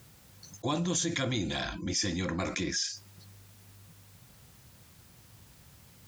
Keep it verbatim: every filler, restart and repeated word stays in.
¿Cuándo se camina, mi señor marqués?